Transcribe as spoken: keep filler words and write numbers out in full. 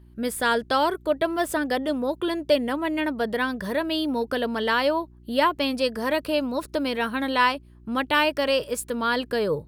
मिसाल तौरु, कुटुंब सां गॾु मोकलुनि ते न वञण बदिरां घर में ई मोकल मल्हायो या पंहिंजे घर खे मुफ़्त में रहण लाइ मटाए करे इस्तेमालु कयो।